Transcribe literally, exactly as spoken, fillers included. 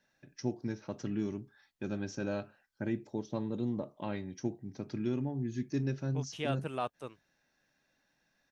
Çok net hatırlıyorum. Ya da mesela Karayip Korsanları'nın da aynı çok net hatırlıyorum ama Yüzüklerin Çok Efendisi iyi falan hatırlattın.